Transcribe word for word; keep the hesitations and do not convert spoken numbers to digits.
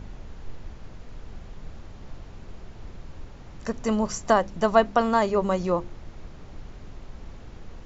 как ты мог встать давай пана е мое